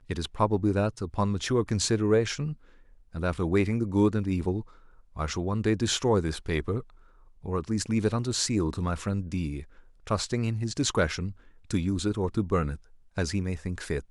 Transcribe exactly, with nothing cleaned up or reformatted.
It is probably that, upon mature consideration, and after weighing the good and evil, I shall one day destroy this paper, or at least leave it under seal to my friend D, trusting in his discretion to use it or to burn it, as he may think fit.